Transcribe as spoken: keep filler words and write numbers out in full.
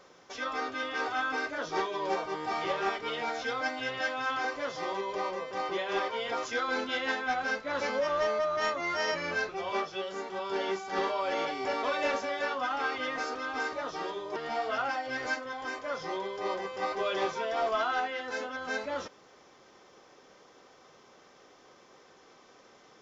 В чем не окажу, я ни в чем не окажу, я ни в чем не окажу. Множество историй, коли желаешь, расскажу, желаешь, расскажу, коли желаешь, расскажу.